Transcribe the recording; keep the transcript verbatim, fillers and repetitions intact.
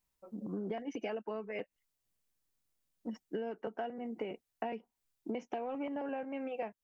Ya ni siquiera lo puedo ver. Lo, totalmente. Ay, me está volviendo a hablar mi amiga.